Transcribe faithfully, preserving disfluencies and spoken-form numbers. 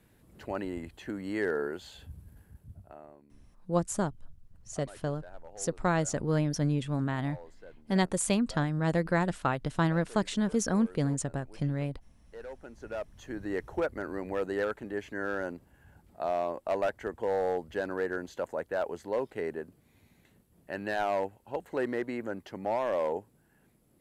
twenty-two years. Um, What's up? Said Philip, surprised at William's unusual manner, and at the same time rather gratified to find a reflection of his own feelings about Kinraid. It opens it up to the equipment room where the air conditioner and uh, electrical generator and stuff like that was located. And now, hopefully, maybe even tomorrow,